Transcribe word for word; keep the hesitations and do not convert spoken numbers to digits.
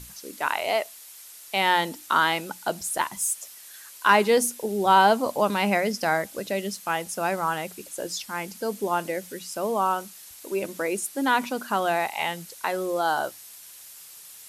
actually diet, and I'm obsessed. I just love when my hair is dark, which I just find so ironic because I was trying to go blonder for so long, but we embraced the natural color, and I love